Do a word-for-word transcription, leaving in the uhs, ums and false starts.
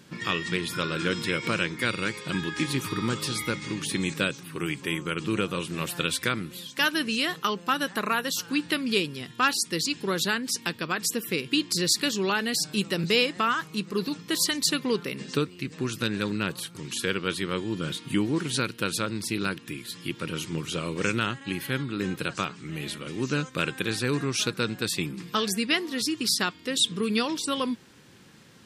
Al peix de la Llotja per encàrrec, embotits i formatges de proximitat, fruita i verdura dels nostres camps. Cada dia el pa de Terrades cuit amb llenya, pastes i croissants acabats de fer, pizzas casolanes i també pa i productes sense gluten. Tot tipus d'enllaunats, conserves i begudes, iogurts artesans i làctics. I per esmorzar o berenar li fem l'entrepà, més beguda, per tres euros setanta-cinc. Els divendres i dissabtes, brunyols de l'Empordà.